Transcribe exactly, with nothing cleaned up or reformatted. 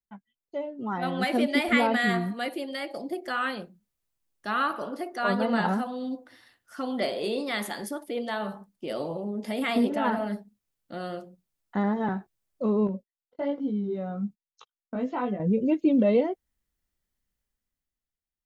Thế Không, ngoài mấy xem phim phim đấy hay ra thì mà, mấy phim đấy cũng thích coi. Có, cũng thích coi, ồ vậy nhưng mà hả? không không để ý nhà sản xuất phim đâu, kiểu thấy hay Ý thì coi là thôi. Ờ. à ừ thế thì ờ, nói sao nhỉ, những cái phim đấy ấy,